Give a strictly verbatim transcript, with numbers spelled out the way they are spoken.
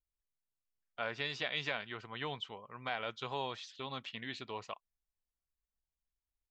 呃，先想一想有什么用处，买了之后使用的频率是多少？